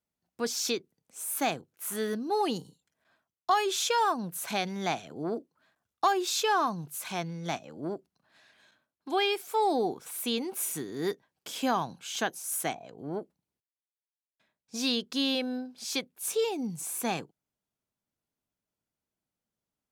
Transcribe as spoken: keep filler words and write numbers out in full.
不識小姊妹，愛上青樓，愛上青樓。為賦新詞強說愁，如今識親手。